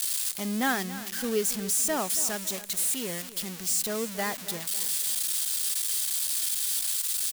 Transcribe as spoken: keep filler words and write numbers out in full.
and none who is himself subject to fear can bestow that gift.